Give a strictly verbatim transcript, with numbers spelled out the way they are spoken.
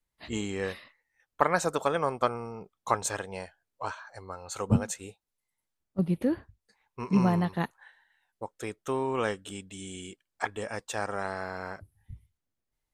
Iya. Pernah satu kali nonton konsernya. Wah, emang seru Oh, banget sih. oh gitu? Di mana, Mm-mm. Kak? Waktu itu lagi di ada acara